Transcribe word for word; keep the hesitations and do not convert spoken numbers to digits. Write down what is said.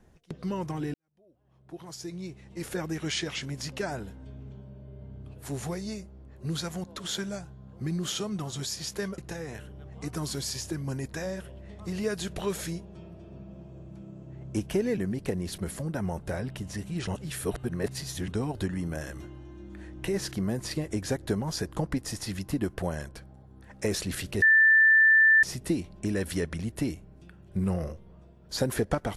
Équipement dans les labos pour enseigner et faire des recherches médicales. Vous voyez, nous avons tout cela, mais nous sommes dans un système monétaire. Et dans un système monétaire, il y a du profit. Et quel est le mécanisme fondamental qui dirige l'effort de mettre dehors de lui-même? Qu'est-ce qui maintient exactement cette compétitivité de pointe? Est-ce l'efficacité et la viabilité? Non, ça ne fait pas partie